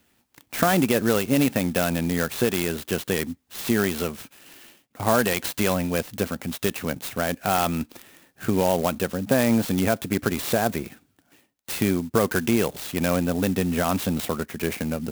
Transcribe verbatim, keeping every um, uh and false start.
trying to get really anything done in New York City is just a series of heartaches dealing with different constituents, right, um, who all want different things, and you have to be pretty savvy to broker deals, you know, in the Lyndon Johnson sort of tradition of the